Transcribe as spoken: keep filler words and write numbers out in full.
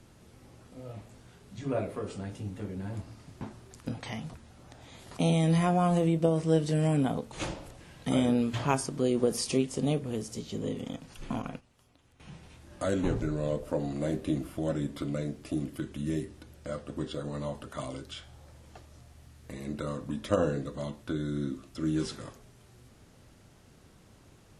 Uh, July first, nineteen thirty-nine. Okay. And how long have you both lived in Roanoke? And possibly what streets and neighborhoods did you live in on? I lived in Roanoke from nineteen forty to nineteen fifty-eight, after which I went off to college and uh, returned about uh, three years ago.